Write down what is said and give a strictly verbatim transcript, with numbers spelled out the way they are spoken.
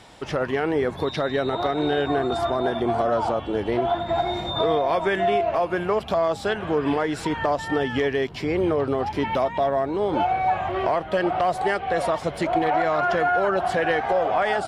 Քոչարյանը եւ քոչարյանականներն են սպանել իմ հարազատներին։ Ավելի ավելորդ ասել, որ մայիսի տասներեքին Նոր-Նորքի դատարանում արդեն տասնյակ տեսախցիկների առջև օրը ցերեկով այս